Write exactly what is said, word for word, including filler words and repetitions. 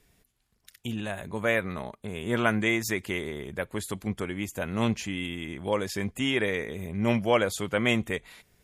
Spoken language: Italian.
il governo irlandese, che da questo punto di vista non ci vuole sentire, non vuole assolutamente